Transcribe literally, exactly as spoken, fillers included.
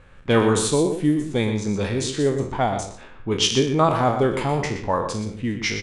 There were so few things in the history of the past which did not have their counterparts in the future.